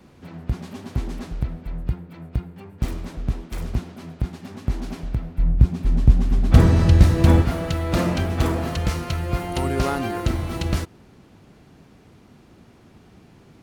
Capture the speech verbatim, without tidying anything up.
Only one.